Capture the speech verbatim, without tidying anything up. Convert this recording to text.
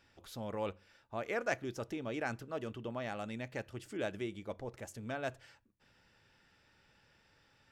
Oxonról. Ha érdeklődsz a téma iránt, nagyon tudom ajánlani neked, hogy füleld végig a podcastünk mellett.